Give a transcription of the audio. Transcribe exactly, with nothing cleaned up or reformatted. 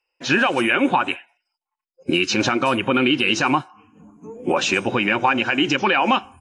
只让我圆滑点。你情商高，你不能理解一下吗？我学不会圆滑，你还理解不了吗？